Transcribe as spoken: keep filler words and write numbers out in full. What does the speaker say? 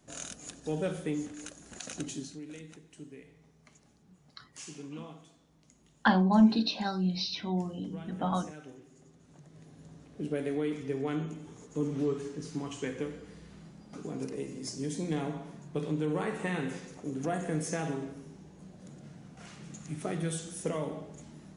other thing which is related to the, to the knot. I want to tell you a story about... Saddle, which, by the way, the one on wood is much better, the one that Eddie is using now. But on the right hand, on the right hand saddle, if I just throw